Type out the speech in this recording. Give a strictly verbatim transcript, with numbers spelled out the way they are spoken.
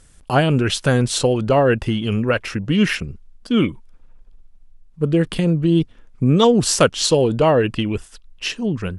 I understand solidarity and retribution, too. But there can be no such solidarity with children.